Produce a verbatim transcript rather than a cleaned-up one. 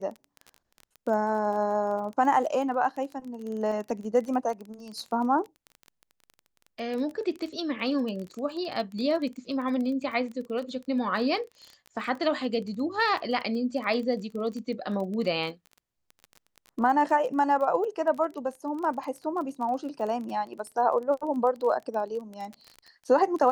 ف... فانا قلقانه بقى، خايفه ان التجديدات دي ما تعجبنيش، فاهمه؟ آه، ممكن تتفقي معاهم، يعني تروحي قبليها وتتفقي معاهم ان انت عايزه ديكورات بشكل معين، فحتى لو هيجددوها لا ان انت عايزه الديكورات دي تبقى موجوده يعني. ما انا خاي... ما انا بقول كده برضو، بس هم بحسهم ما بيسمعوش الكلام يعني، بس هقول لهم برضو واكد عليهم يعني. بس الواحد متوتر